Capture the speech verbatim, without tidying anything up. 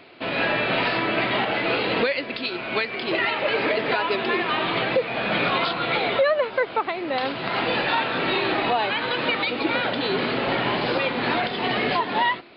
Where is the key? Where's the key? Where's the goddamn key? You'll never find them. Why? Where'd you put the key?